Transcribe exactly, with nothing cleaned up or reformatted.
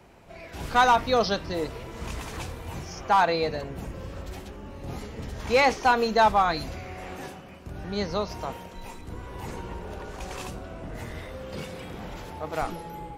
Kalafiorze ty! Stary jeden. Piesa mi dawaj! Mnie zostaw. Dobra.